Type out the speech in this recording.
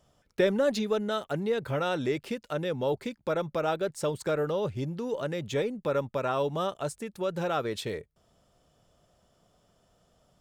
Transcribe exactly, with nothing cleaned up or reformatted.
તેમના જીવનના અન્ય ઘણા લેખિત અને મૌખિક પરંપરાગત સંસ્કરણો હિન્દુ અને જૈન પરંપરાઓમાં અસ્તિત્વ ધરાવે છે.